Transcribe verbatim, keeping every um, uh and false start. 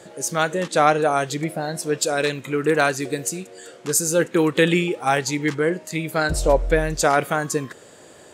इसमें आते हैं चार R G B fans which are included as you can see. This is a totally R G B build. Three fans top पे हैं, चार fans in.